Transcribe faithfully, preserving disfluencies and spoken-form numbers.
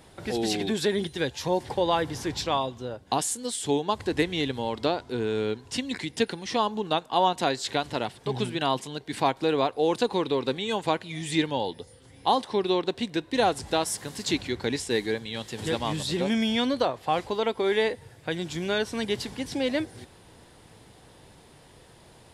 Agresif bir şekilde üzerine gitti ve çok kolay bir sıçra aldı. Aslında soğumak da demeyelim orada. Ee, Team Liquid takımı şu an bundan avantajlı çıkan taraf. dokuz bin altınlık bir farkları var. Orta koridorda minyon farkı yüz yirmi oldu. Alt koridorda Piglet birazcık daha sıkıntı çekiyor Kalista'ya göre minyon temizleme anlamında. yüz yirmi minyonu da fark olarak öyle hani cümle arasına geçip gitmeyelim.